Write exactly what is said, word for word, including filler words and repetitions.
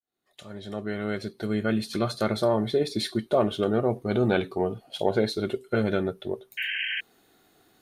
Taanis on abielueelsete või väliste laste arv sama mis Eestis, kuid taanlased on Euroopa ühed õnnelikumad, samas eestlased ühed õnnetumad.